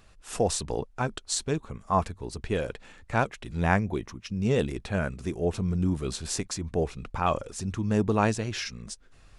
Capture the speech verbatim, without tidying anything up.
Forcible, outspoken articles appeared, couched in language which nearly turned the autumn manoeuvres of six important powers into mobilisations.